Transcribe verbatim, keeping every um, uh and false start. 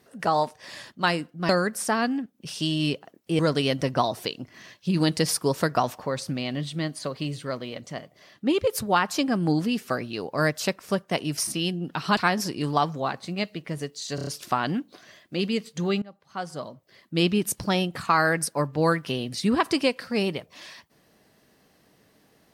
golf. My, my third son, he is really into golfing. He went to school for golf course management, so he's really into it. Maybe it's watching a movie for you or a chick flick that you've seen a hundred times that you love watching it because it's just fun. Maybe it's doing a puzzle. Maybe it's playing cards or board games. You have to get creative.